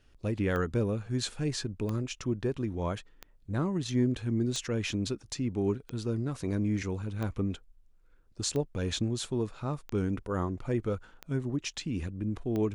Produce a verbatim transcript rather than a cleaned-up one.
Lady Arabella, whose face had blanched to a deadly white, now resumed her ministrations at the tea-board as though nothing unusual had happened. The slop basin was full of half-burned brown paper over which tea had been poured.